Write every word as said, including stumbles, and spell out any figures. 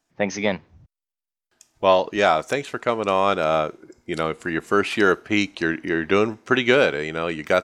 Thanks again. Well, yeah, thanks for coming on. Uh, you know, for your first year of Peak, you're you're doing pretty good. You know, you got